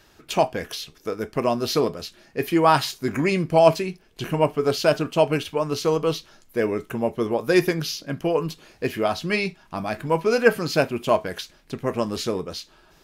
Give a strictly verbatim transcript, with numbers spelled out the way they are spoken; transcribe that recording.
topics that they put on the syllabus. If you asked the Green Party to come up with a set of topics to put on the syllabus, they would come up with what they think's important. If you ask me, I might come up with a different set of topics to put on the syllabus.